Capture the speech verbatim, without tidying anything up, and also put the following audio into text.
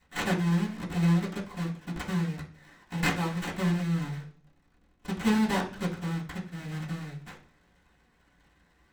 Suddenly, at the end of the course, he turned and saw his standing there. He turned back to his log quickly and obeyed.